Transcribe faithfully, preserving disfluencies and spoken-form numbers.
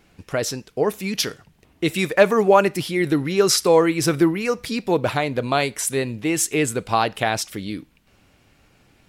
present or future. If you've ever wanted to hear the real stories of the real people behind the mics, then this is the podcast for you.